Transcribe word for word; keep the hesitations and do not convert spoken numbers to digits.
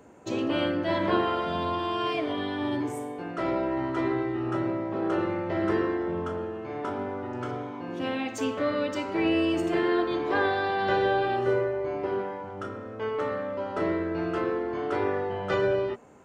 In the highlands, thirty-four degrees down in Perth.